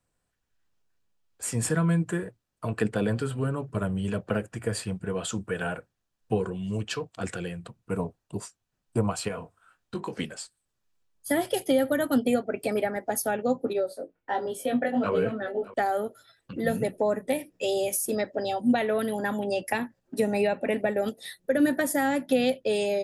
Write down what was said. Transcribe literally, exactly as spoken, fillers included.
Sinceramente, aunque el talento es bueno, para mí la práctica siempre va a superar por mucho al talento, pero uf, demasiado. ¿Tú qué opinas? Sabes que estoy de acuerdo contigo porque, mira, me pasó algo curioso. A mí siempre, como A te digo, ver. me han gustado los Ujú. deportes. Eh, si me ponía un balón y una muñeca, yo me iba por el balón. Pero me pasaba que eh,